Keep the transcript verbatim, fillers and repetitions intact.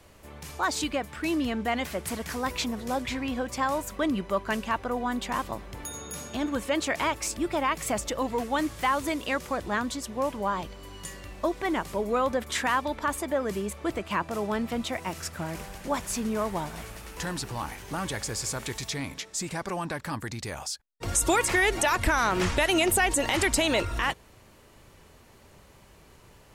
Plus, you get premium benefits at a collection of luxury hotels when you book on Capital One Travel. And with Venture X, you get access to over one thousand airport lounges worldwide. Open up a world of travel possibilities with a Capital One Venture X card. What's in your wallet? Terms apply. Lounge access is subject to change. See Capital One dot com for details. SportsGrid dot com. Betting insights and entertainment at